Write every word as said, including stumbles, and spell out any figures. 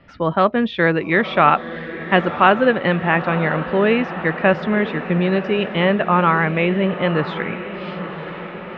will help ensure that your shop has a positive impact on your employees, your customers, your community, and on our amazing industry.